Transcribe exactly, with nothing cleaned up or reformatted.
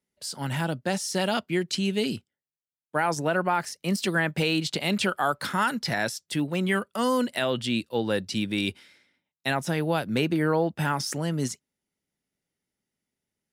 on how to best set up your T V. Browse Letterboxd's Instagram page to enter our contest to win your own L G OLED T V. And I'll tell you what, maybe your old pal Slim is